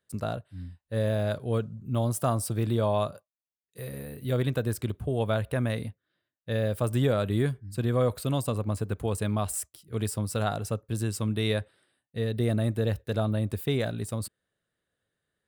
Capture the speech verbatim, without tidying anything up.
sånt där. Mm. Eh, och någonstans så ville jag, eh, jag ville inte att det skulle påverka mig. Eh, fast det gör det ju. Mm. Så det var ju också någonstans att man sätter på sig en mask och liksom så här. Så att precis som det, eh, det ena är inte rätt, det andra är inte fel. Liksom.